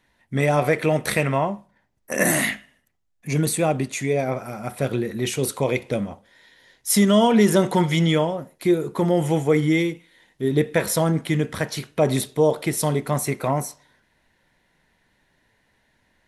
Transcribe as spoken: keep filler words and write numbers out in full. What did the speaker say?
Mais avec l'entraînement, je me suis habitué à, à- à faire les les choses correctement. Sinon, les inconvénients, que, comment vous voyez euh, les personnes qui ne pratiquent pas du sport, quelles sont les conséquences?